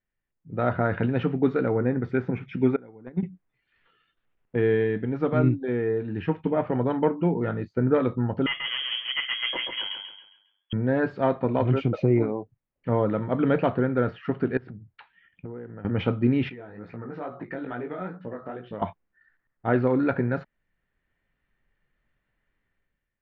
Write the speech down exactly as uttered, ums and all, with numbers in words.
ده هيخليني اشوف الجزء الاولاني، بس لسه ما شفتش الجزء الاولاني. آه، بالنسبه بقى مم. ل- اللي شفته بقى في رمضان برضو، يعني استنى بقى لما طلع الناس قعدت طلعوا لام ترند شمسية، اول. اه. اه لما قبل ما يطلع ترند انا شفت الاسم، هو ما ما شدنيش يعني، بس لما الناس قعدت تتكلم عليه بقى اتفرجت عليه بصراحه. عايز اقول لك الناس